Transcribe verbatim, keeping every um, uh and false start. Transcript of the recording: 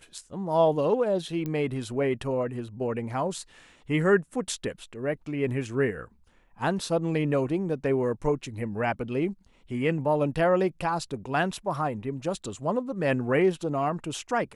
notice them, although, as he made his way toward his boarding-house, he heard footsteps directly in his rear, and suddenly noting that they were approaching him rapidly, he involuntarily cast a glance behind him just as one of the men raised an arm to strike